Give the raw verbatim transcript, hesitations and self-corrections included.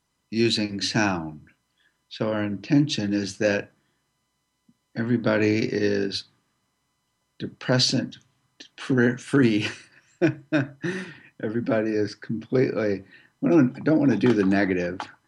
using sound. So our intention is that everybody is depressant free. Everybody is completely, I don't, I don't want to do the negative.